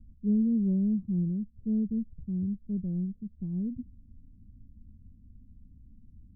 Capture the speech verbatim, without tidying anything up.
Will your Royal Highness throw this time forbearance aside?